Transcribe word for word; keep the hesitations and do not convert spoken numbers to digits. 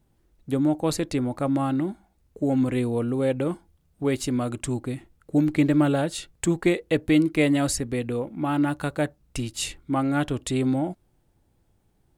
Jomoko osetimo kamano kuom riwo lwedo weche mag tuke. Kuom kinde malach, tuke e piny Kenya osebedo mana kaka tich ma ng'ato timo